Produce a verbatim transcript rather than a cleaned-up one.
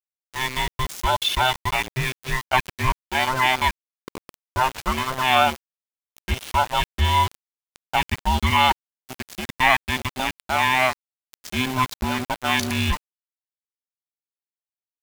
See what's going behind me.